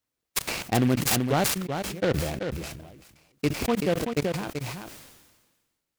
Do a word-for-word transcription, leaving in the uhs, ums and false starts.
And when and glad glad to hear that, it points out they have